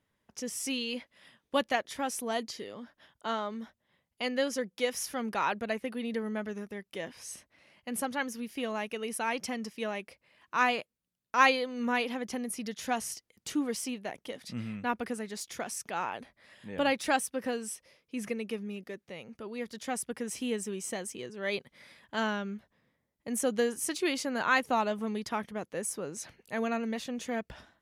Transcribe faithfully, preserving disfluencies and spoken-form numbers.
to see what that trust led to. Um, and those are gifts from God, but I think we need to remember that they're gifts. And sometimes we feel like, at least I tend to feel like I I might have a tendency to trust to receive that gift, mm-hmm. not because I just trust God, yeah. but I trust because he's going to give me a good thing. But we have to trust because he is who he says he is, right? Um, and so the situation that I thought of when we talked about this was I went on a mission trip